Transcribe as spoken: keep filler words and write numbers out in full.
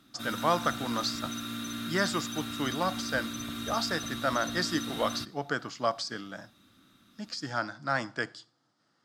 valtakunnassa Jeesus kutsui lapsen ja asetti tämän esikuvaksi opetuslapsilleen. Miksi hän näin teki?